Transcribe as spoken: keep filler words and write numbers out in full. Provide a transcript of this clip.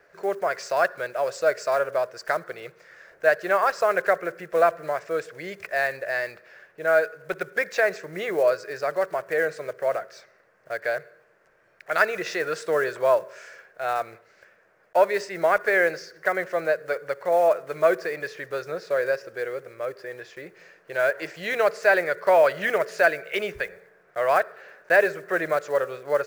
caught my excitement. I was so excited about this company that, you know, I signed a couple of people up in my first week, and, and you know, but the big change for me was, is I got my parents on the product, okay? And I need to share this story as well. Um, obviously, my parents, coming from that, the, the car, the motor industry business, sorry, that's the better word, the motor industry, you know, if you're not selling a car, you're not selling anything, all right? That is pretty much what it was, what